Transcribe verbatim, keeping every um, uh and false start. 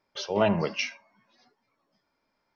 language